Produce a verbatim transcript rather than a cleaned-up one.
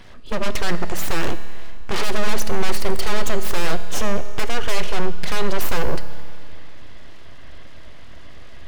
He returned with a sigh. The heaviest and most intelligent sigh she ever heard him condescend.